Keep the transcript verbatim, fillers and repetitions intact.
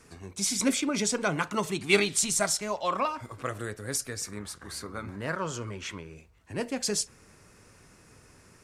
Ty jsi nevšiml, že jsem dal na knoflík vyrýt císařského orla? Opravdu je to hezké svým způsobem. Nerozumíš mi. Hned jak se...